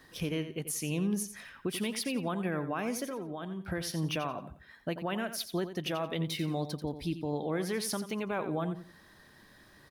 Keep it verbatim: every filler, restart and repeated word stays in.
complicated it seems, which makes me wonder, why is it a one-person job? Like, why not split the job into multiple people? Or is there something about one